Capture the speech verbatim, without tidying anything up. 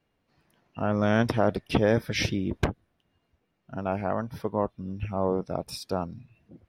I learned how to care for sheep, and I haven't forgotten how that's done.